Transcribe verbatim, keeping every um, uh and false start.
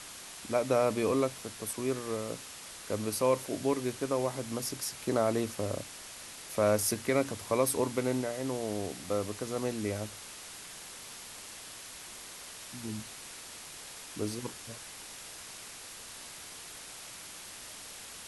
لا ده بيقولك في التصوير آه، كان بيصور فوق برج كده وواحد ماسك سكينة عليه ف... فالسكينة كانت خلاص قرب ان عينه ب... بكذا ملي يعني. مم. بالظبط.